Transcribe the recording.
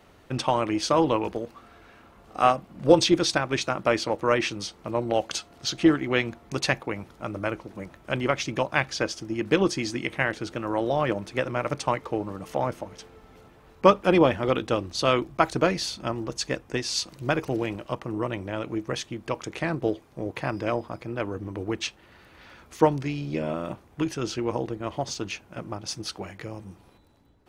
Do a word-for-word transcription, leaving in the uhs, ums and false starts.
entirely soloable. Uh, once you've established that base of operations and unlocked the security wing, the tech wing, and the medical wing, and you've actually got access to the abilities that your character is going to rely on to get them out of a tight corner in a firefight. But anyway, I got it done. So back to base, and let's get this medical wing up and running now that we've rescued Doctor Campbell, or Candell, I can never remember which, from the uh, looters who were holding her hostage at Madison Square Garden.